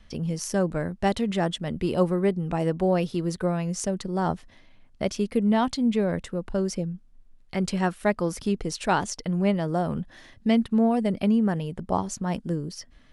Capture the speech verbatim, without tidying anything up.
his sober, better judgment be overridden by the boy he was growing so to love that he could not endure to oppose him. And to have Freckles keep his trust and win alone meant more than any money the boss might lose.